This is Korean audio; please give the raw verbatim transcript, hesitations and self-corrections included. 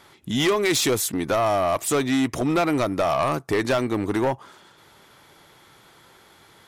이영애 씨였습니다. 앞서 이 봄날은 간다, 대장금, 그리고